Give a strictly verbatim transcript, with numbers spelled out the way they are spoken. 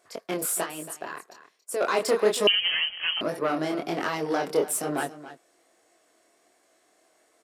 and science-backed. So I took ritual with Roman, and I loved it so much.